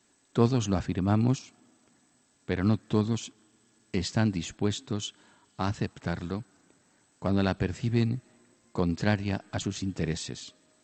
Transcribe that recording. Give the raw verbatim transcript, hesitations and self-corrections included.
Todos lo afirmamos, pero no todos están dispuestos a aceptarlo cuando la perciben contraria a sus intereses.